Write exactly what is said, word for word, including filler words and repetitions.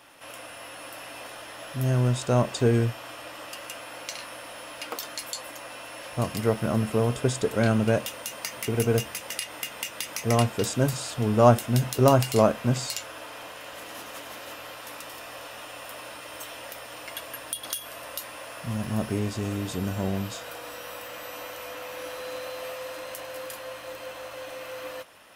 Now we'll start to, apart from dropping it on the floor, twist it round a bit, give it a bit of lifelessness, or lifeless, lifelikeness. Well, it might be easier using the horns.